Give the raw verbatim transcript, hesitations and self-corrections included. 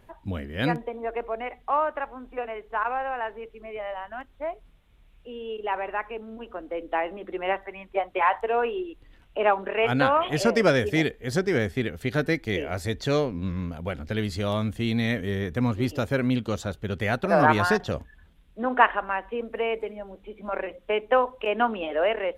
Muy bien. Que han tenido que poner otra función el sábado a las diez y media de la noche y la verdad que muy contenta. Es mi primera experiencia en teatro y era un reto. Ana, eso te iba a decir, eh, eso te iba a decir. Fíjate que sí. has hecho, bueno, televisión, cine, eh, te hemos visto sí. hacer mil cosas, pero teatro Programa. no habías hecho. Nunca jamás, siempre he tenido muchísimo respeto, que no miedo, ¿eh?